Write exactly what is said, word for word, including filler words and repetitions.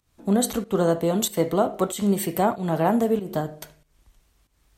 Una estructura de peons feble pot significar una gran debilitat.